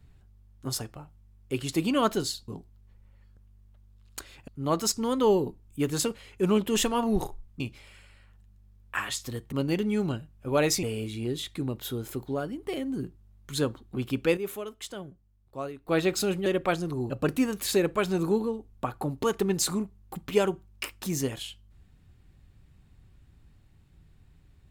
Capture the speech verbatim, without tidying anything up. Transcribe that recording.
Não sei, pá. É que isto aqui nota-se. Nota-se que não andou. E atenção, eu não lhe estou a chamar burro. Astra de maneira nenhuma. Agora é assim, estratégias que uma pessoa de faculdade entende. Por exemplo, Wikipédia fora de questão. Quais é que são as melhores páginas de Google? A partir da terceira página de Google, pá, completamente seguro, copiar o que quiseres.